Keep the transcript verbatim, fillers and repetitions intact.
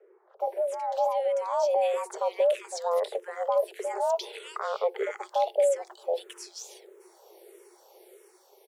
genèse de la création, ce qui va vous inspirer à créer Sol Invictus.